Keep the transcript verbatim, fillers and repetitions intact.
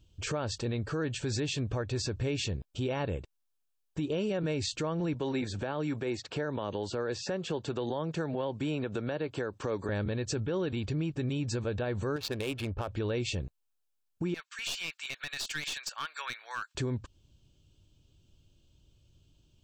trust and encourage physician participation, he added. The A M A strongly believes value-based care models are essential to the long-term well-being of the Medicare program and its ability to meet the needs of a diverse and aging population. We appreciate the administration's ongoing work to improve